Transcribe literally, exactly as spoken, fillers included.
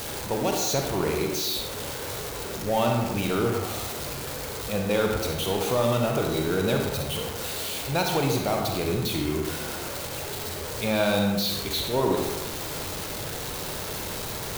But what separates one leader and their potential from another leader and their potential? And that's what he's about to get into and explore with you.